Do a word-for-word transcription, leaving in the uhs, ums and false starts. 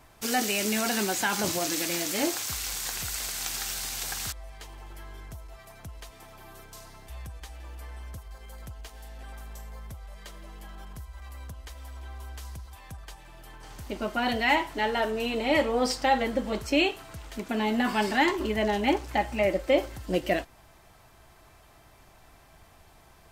ஃபுல்லாக இந்த எண்ணெயோடு நம்ம சாப்பிட போகிறது கிடையாது. இப்போ பாருங்கள் நல்லா மீன் ரோஸ்ட்டாக வெந்து போச்சு. இப்போ நான் என்ன பண்ணுறேன், இதை நான் தட்டில் எடுத்து வைக்கிறேன்.